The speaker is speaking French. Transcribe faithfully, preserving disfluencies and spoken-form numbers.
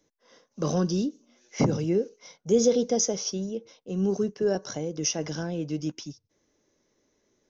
Brandi, furieux, déshérita sa fille et mourut peu après de chagrin et de dépit.